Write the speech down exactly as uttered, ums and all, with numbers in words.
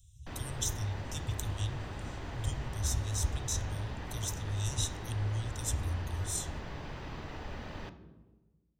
Consten típicament d'un passadís principal que es divideix en moltes branques.